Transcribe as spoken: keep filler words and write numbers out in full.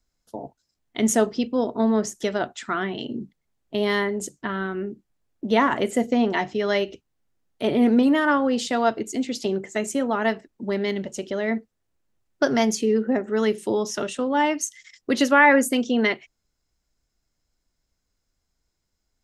And so people almost give up trying. And um, yeah, it's a thing. I feel like, and it may not always show up. It's interesting because I see a lot of women in particular, but men too, who have really full social lives, which is why I was thinking that